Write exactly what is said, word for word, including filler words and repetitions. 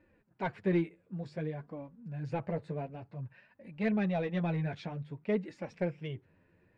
tak vtedy museli ako zapracovať na tom. Germáni ale nemali na šancu. Keď sa stretli